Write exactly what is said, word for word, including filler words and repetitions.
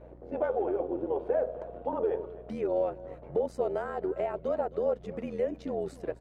Se vai morrer alguns inocentes, tudo bem. Pior, Bolsonaro é adorador de brilhante Ustra.